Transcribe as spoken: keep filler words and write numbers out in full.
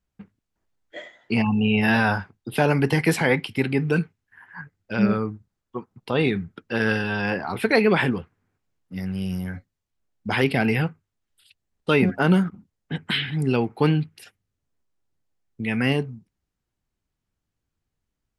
يعني آه، فعلا بتعكس حاجات كتير جدا. مم. آه، طيب، آه، على فكرة إجابة حلوة يعني، بحيك عليها. طيب مم. أنا لو كنت جماد